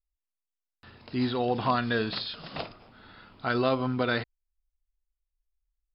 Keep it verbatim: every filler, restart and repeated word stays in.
These old Hondas, I love them, but I